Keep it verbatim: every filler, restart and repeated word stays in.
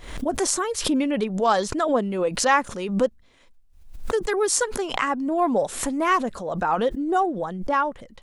What the science community was, no one knew exactly, but that there was something abnormal, fanatical about it, no one doubted.